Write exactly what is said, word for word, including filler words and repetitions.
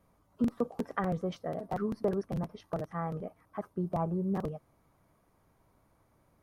این سکوت ارزش داره و روز به روز قیمتش بالاتر میره، پس بی دلیل نباید